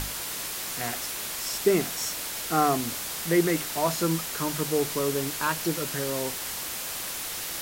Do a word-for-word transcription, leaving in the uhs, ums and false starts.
at Stance. Um, they make awesome, comfortable clothing, active apparel.